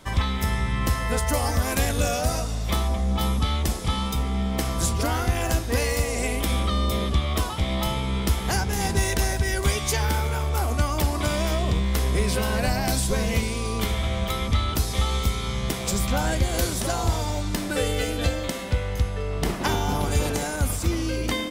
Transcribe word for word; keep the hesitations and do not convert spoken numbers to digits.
The stronger than love, the stronger than pain. Ah, baby, baby, reach out, no, no, no, no. He's right as rain, just like a storm, baby.